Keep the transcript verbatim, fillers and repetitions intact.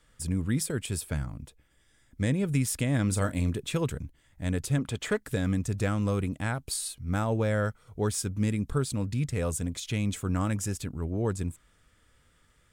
New research has found many of these scams are aimed at children and attempt to trick them into downloading apps, malware, or submitting personal details in exchange for non-existent rewards. And